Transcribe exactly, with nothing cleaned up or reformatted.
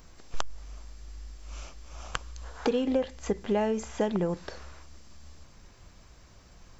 триллер цепляюсь за лед